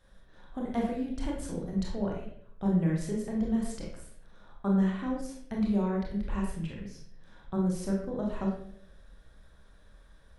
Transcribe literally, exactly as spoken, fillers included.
on every utensil and toy, on nurses and domestics, on the house and yard and passengers, on the circle of health